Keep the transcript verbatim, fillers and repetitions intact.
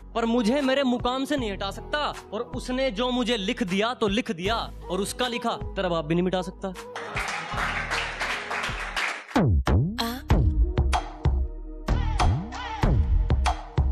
पर मुझे मेरे मुकाम से नहीं हटा सकता। और उसने जो मुझे लिख दिया तो लिख दिया, और उसका लिखा तेरा बाप भी नहीं मिटा सकता।